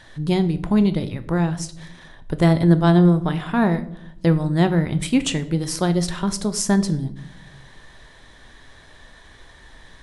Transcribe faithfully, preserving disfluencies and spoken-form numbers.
again be pointed at your breast, but that in the bottom of my heart, there will never in future be the slightest hostile sentiment